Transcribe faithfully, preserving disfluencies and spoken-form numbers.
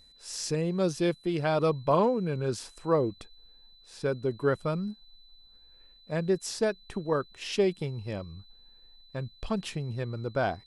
"Same as if he had a bone in his throat," said the Gryphon. And it set to work shaking him and punching him in the back.